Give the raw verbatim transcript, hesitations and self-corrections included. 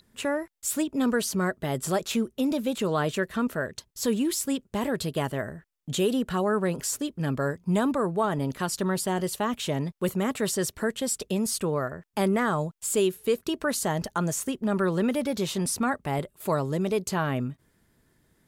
Sleep Number Smart Beds let you individualize your comfort so you sleep better together. J D Power ranks Sleep Number number one in customer satisfaction with mattresses purchased in-store. And now, save fifty percent on the Sleep Number Limited Edition Smart Bed for a limited time.